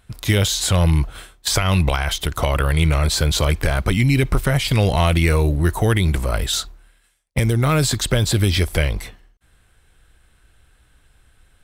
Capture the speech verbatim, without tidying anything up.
just some sound blaster card or any nonsense like that, but you need a professional audio recording device. And they're not as expensive as you think.